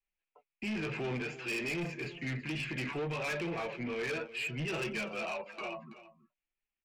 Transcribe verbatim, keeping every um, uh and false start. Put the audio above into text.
Diese Form des Trainings ist üblich für die Vorbereitung auf neue, schwierigere Aufgaben.